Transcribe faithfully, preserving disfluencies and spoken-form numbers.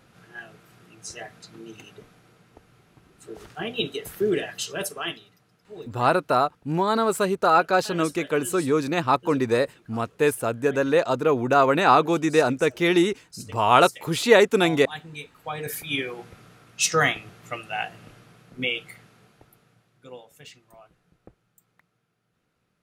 have the exact need for. I need to get food actually. That's what I need. Bharat ಮಾನವ ಸಹಿತ ಆಕಾಶ ನೌಕೆ ಕಳಿಸೋ ಯೋಜನೆ ಹಾಕೊಂಡಿದೆ ಮತ್ತೆ ಸದ್ಯದಲ್ಲೇ ಅದರ ಉಡಾವಣೆ ಆಗೋದಿದೆ ಅಂತ ಕೇಳಿ ಬಹಳ ಖುಷಿ ಆಯ್ತು ನಂಗೆ.